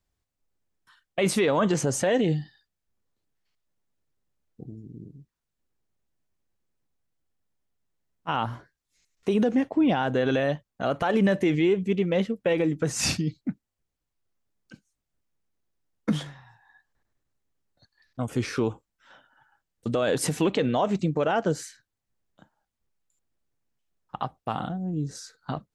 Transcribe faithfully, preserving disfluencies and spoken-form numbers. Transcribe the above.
Mas vê, onde essa série? Uh, Ah, tem da minha cunhada, ela é. Ela tá ali na T V, vira e mexe, eu pego ali pra assistir. Não, fechou. Vou dar uma- Você falou que é nove temporadas? Rapaz,